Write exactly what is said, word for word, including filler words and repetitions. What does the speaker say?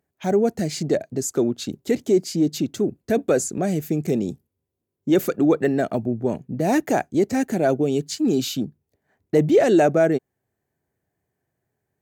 har wata shida da suka wuce. Kyarkeci ya ce, to, tabbas mahaifinka ne ya faɗi waɗannan abubuwan. Da haka ya taka ragon ya cinye shi. Ɗabi'ar labarin